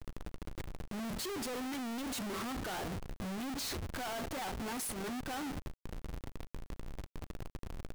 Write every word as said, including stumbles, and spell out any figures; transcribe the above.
नीचे जल में निज महाकाल, निज का अर्थ है अपना, स्वयं का।